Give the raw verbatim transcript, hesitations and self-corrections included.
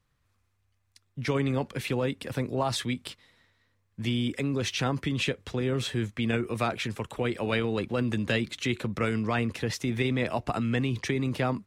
joining up, if you like. I think last week the English Championship players who've been out of action for quite a while, like Lyndon Dykes, Jacob Brown, Ryan Christie, they met up at a mini training camp